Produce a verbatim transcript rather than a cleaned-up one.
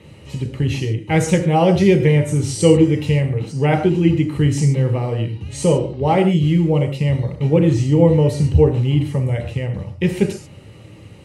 to depreciate. As technology advances, so do the cameras, rapidly decreasing their value. So why do you want a camera? And what is your most important need from that camera? If it's